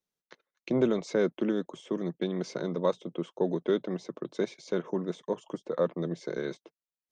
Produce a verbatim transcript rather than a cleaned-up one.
Kindel on see, et tulevikus suureneb inimese enda vastutus kogu töötamise protsessis, sealhulgas oskuste arendamise eest.